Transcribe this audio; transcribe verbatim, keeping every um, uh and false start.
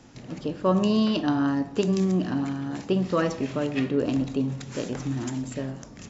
Okay, for me uh think uh think twice before you do anything that is my answer